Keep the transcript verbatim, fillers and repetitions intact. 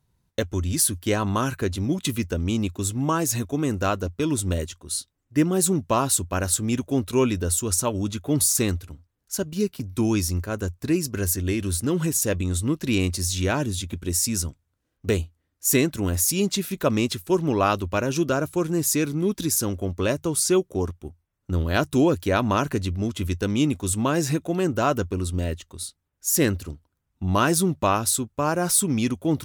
É por isso que é a marca de multivitamínicos mais recomendada pelos médicos. Dê mais um passo para assumir o controle da sua saúde com Centrum. Sabia que dois em cada três brasileiros não recebem os nutrientes diários de que precisam? Bem, Centrum é cientificamente formulado para ajudar a fornecer nutrição completa ao seu corpo. Não é à toa que é a marca de multivitamínicos mais recomendada pelos médicos. Centrum, mais um passo para assumir o controle.